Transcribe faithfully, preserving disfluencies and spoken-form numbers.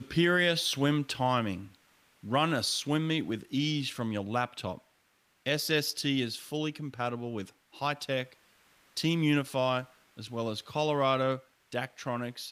Superior swim timing. Run a swim meet with ease from your laptop. S S T is fully compatible with high-tech, Team Unify, as well as Colorado, Daktronics,